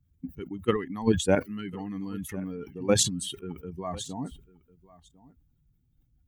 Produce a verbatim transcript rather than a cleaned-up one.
but we've got to acknowledge that and move on and learn from the, the lessons of, of last night.